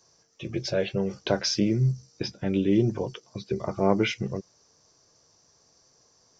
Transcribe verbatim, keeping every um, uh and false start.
Die Bezeichnung Taksim ist ein Lehnwort aus dem Arabischen und